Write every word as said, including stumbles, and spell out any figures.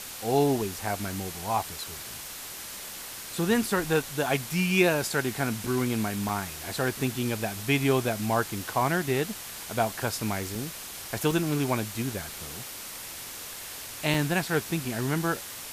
always have my mobile office with me. So then start the, the idea started kind of brewing in my mind. I started thinking of that video that Mark and Connor did about customizing. I still didn't really want to do that though. And then I started thinking, I remember